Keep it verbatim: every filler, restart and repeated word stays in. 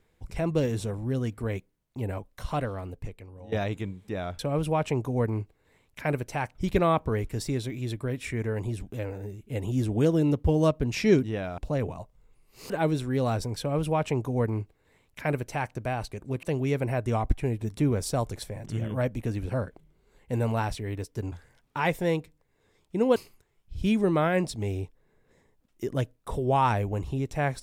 Kemba is a really great, you know, cutter on the pick and roll. Yeah, he can, yeah. So I was watching Gordon kind of attack. He can operate because he is a, he's a great shooter, and he's uh, and he's willing to pull up and shoot. Yeah, play well. I was realizing, so I was watching Gordon kind of attack the basket, which thing we haven't had the opportunity to do as Celtics fans mm-hmm. yet, right? Because he was hurt, and then last year he just didn't. I think, you know what? He reminds me, it, like Kawhi when he attacks